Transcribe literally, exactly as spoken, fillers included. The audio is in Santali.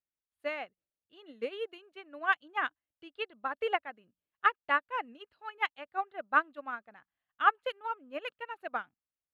ᱥᱮᱨ, ᱤᱧ ᱞᱟᱹᱭ ᱤᱫᱟᱹᱧ ᱡᱮ ᱱᱚᱶᱟ ᱤᱧᱟᱜ ᱴᱤᱠᱤᱴ ᱵᱟᱹᱛᱤᱞ ᱟᱠᱟᱫᱤᱧ ᱟᱨ ᱴᱟᱠᱟ ᱱᱤᱛ ᱦᱚᱸ ᱤᱧᱟᱜ ᱮᱠᱟᱣᱩᱱᱴ ᱨᱮ ᱵᱟᱝ ᱡᱚᱢᱟ ᱟᱠᱟᱱᱟ ᱾ ᱟᱢ ᱪᱮᱫ ᱱᱚᱶᱟᱢ ᱧᱮᱞᱮᱫ ᱠᱟᱱᱟ ᱥᱮ ᱵᱟᱝ ?